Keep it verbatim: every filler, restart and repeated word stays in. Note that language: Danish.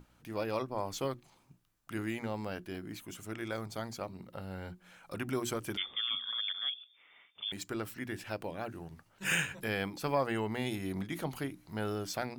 De var i Aalborg, og så blev vi enige om, at øh, vi skulle selvfølgelig lave en sang sammen. Øh, og det blev så til... Vi spiller flittigt her på radioen. øh, så var vi jo med i Melodi Grand Prix med sangen